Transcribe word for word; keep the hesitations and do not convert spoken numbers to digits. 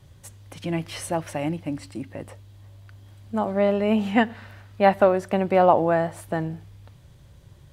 Did you notice yourself say anything stupid? Not really. Yeah, I thought it was going to be a lot worse than